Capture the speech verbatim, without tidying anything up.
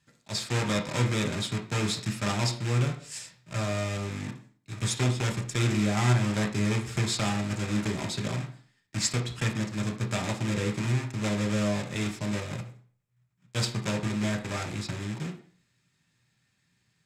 als voorbeeld ook weer een soort positief verhaal is geworden. Um, ik bestond geloof ik twee, drie jaar en we werkten heel veel samen met een winkel in Amsterdam. Die stopte op een gegeven moment met het betalen van de rekening, terwijl we wel een van de best verkopende merken waren in zijn winkel.